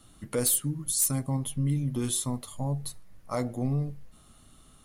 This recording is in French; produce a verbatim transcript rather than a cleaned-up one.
Rue Passoux, cinquante mille deux cent trente Agon-Courcouronnes